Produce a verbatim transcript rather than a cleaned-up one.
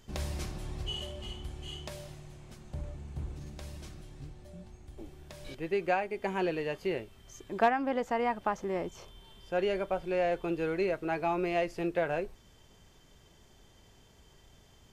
दीदी गाय के कहाँ ले ले जाचिए? गरम भेले सरिया के पास ले आए। सरिया के पास ले आए कौन जरूरी? अपना गांव में आई सेंटर है।